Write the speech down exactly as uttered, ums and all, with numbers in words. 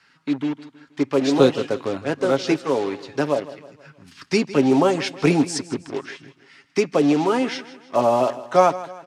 идут. Ты понимаешь, что это такое? Это расшифровывайте. Давайте. Ты понимаешь принципы Божьи. Ты понимаешь, как